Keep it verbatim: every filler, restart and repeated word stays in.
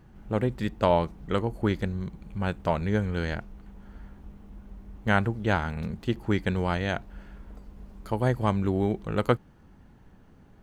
เราได้ติดต่อแล้วก็คุยกันมาต่อเนื่องเลยอะงานทุกอย่างที่คุยกันไว้อะเขาก็ให้ความรู้แล้วก็